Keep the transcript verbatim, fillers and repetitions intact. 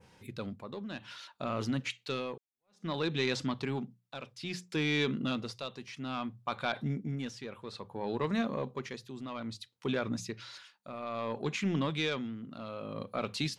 и тому подобное. Значит, у вас на лейбле, я смотрю, артисты достаточно пока не сверхвысокого уровня по части узнаваемости, популярности. Очень многие артисты